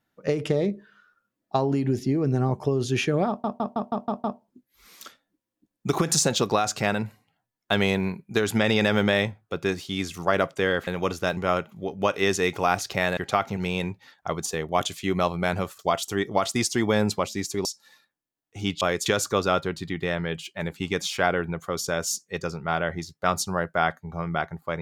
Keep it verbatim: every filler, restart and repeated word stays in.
A K, I'll lead with you, and then I'll close the show out. The quintessential glass cannon. I mean, there's many in M M A, but the, he's right up there. And what is that about? What, what is a glass cannon? If you're talking mean, I would say watch a few Melvin Manhoef, watch three, watch these three wins, watch these three. He fights, just goes out there to do damage. And if he gets shattered in the process, it doesn't matter. He's bouncing right back and coming back and fighting.